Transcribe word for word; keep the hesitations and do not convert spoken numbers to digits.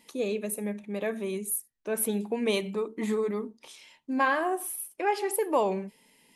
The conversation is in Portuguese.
que aí vai ser minha primeira vez. Tô assim, com medo, juro. Mas eu acho que vai ser bom.